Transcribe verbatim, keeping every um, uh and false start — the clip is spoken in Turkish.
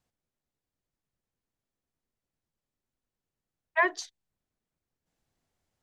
Gerçi